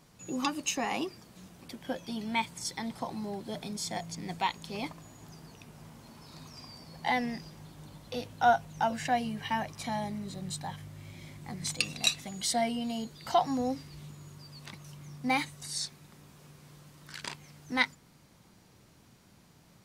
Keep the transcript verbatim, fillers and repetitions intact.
We'll have a tray to put the meths and cotton wool that inserts in the back here. Um, it, uh, I'll show you how it turns and stuff, and steam and everything. So you need cotton wool, meths, mat